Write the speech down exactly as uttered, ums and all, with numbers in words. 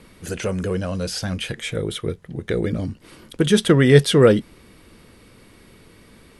of the drum going on as sound check shows were, were going on. But just to reiterate